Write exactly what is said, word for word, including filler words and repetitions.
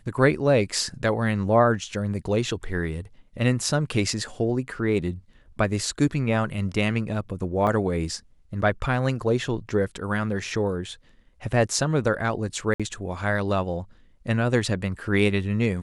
The Great Lakes that were enlarged during the glacial period, and in some cases wholly created by the scooping out and damming up of the waterways and by piling glacial drift around their shores, have had some of their outlets raised to a higher level, and others have been created anew.